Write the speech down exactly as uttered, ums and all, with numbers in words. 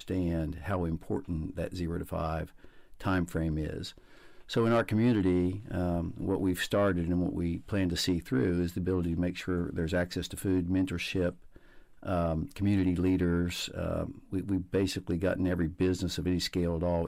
understand how important that zero to five time frame is. So in our community, um, what we've started and what we plan to see through is the ability to make sure there's access to food, mentorship, um, community leaders. Um, we, we've basically gotten every business of any scale at all